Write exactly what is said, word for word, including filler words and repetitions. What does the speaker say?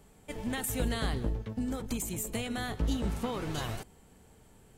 Nacional. Notisistema informa.